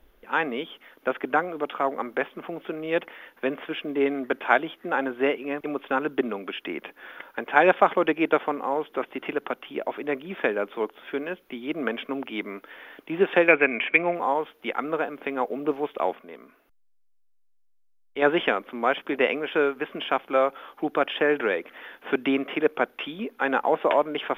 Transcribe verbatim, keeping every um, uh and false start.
einig, dass Gedankenübertragung am besten funktioniert, wenn zwischen den Beteiligten eine sehr enge emotionale Bindung besteht. Ein Teil der Fachleute geht davon aus, dass die Telepathie auf Energiefelder zurückzuführen ist, die jeden Menschen umgeben. Diese Felder senden Schwingungen aus, die andere Empfänger unbewusst aufnehmen. Ja sicher, zum Beispiel der englische Wissenschaftler Rupert Sheldrake, für den Telepathie eine außerordentlich